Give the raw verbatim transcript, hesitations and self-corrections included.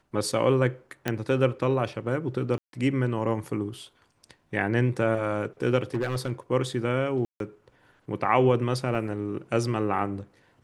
بس اقول لك، انت تقدر تطلع شباب وتقدر تجيب من وراهم فلوس. يعني انت تقدر تبيع مثلا كوبارسي ده و- وتعوض مثلا الازمه اللي عندك.